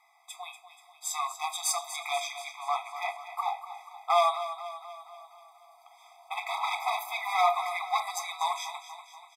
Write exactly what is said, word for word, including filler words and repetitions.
tweet. So that's just something you guys should keep in mind. Okay, cool. Um, and again, when you kind of figure out, okay, what is the emotion?